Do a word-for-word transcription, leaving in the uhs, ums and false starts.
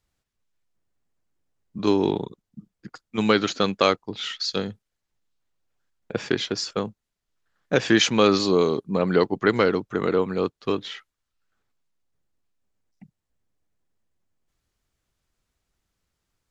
do, no meio dos tentáculos, sim. É fixe esse filme. É fixe, mas uh, não é melhor que o primeiro. O primeiro é o melhor de todos.